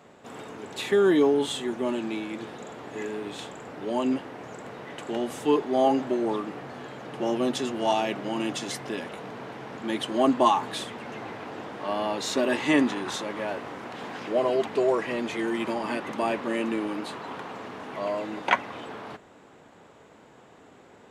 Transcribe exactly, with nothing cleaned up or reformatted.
Materials you're going to need is one twelve foot long board, twelve inches wide, one inches thick. It makes one box. Uh, a set of hinges. I got one old door hinge here. You don't have to buy brand new ones. Um,